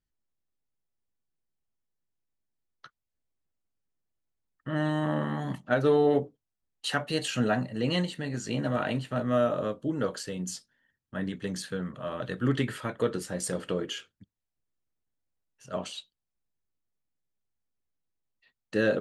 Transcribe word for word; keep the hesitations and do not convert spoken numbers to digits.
Mm, Also, ich habe jetzt schon lang, länger nicht mehr gesehen, aber eigentlich war immer äh, Boondock Saints mein Lieblingsfilm. Äh, Der blutige Pfad Gottes heißt er auf Deutsch. Ist auch sch- der